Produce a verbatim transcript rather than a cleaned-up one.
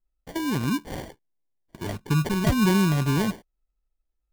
Hello. Welcome to London, my dear.